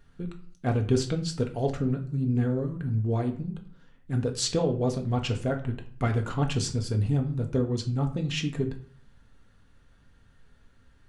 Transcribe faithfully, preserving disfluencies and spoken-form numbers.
at a distance that alternately narrowed and widened, and that still wasn't much affected by the consciousness in him that there was nothing she could